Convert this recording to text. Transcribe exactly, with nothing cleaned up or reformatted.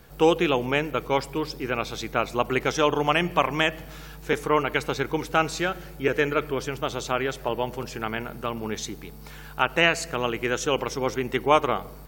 tot i l'augment de costos i de necessitats. L'aplicació del romanent permet fer front a aquesta circumstància i atendre actuacions necessàries pel bon funcionament del municipi. Atès que la liquidació del pressupost vint-i-quatre